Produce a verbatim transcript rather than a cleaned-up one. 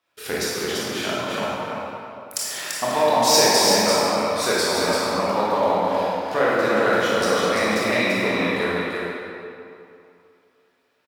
festligt vi känner kanske. Man pratar om sex år, sex år sedan. Man pratar om private interaction, alltså en till en till olika.